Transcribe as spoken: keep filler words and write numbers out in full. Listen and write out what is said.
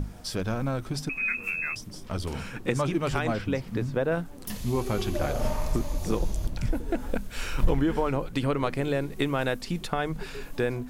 Das Wetter an der Küste. Also, es immer, gibt immer kein schlechtes hm? Wetter. Nur falsche Kleider. So. Und wir wollen dich heute mal kennenlernen in meiner Tea Time, denn